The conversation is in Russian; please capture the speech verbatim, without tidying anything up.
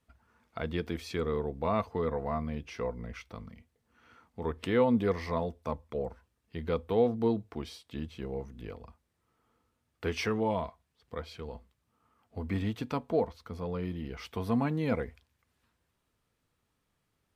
одетый в серую рубаху и рваные черные штаны. В руке он держал топор и готов был пустить его в дело. — Ты чего? — спросил он. — Уберите топор, — сказала Ирия. — Что за манеры?